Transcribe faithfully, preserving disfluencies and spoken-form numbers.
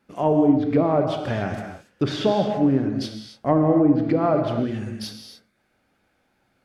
always God's path. The soft winds aren't always God's winds.